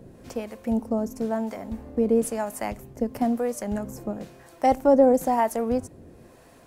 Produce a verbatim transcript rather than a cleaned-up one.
It has been close to London, with easy access to Cambridge and Oxford. Bedford also has a rich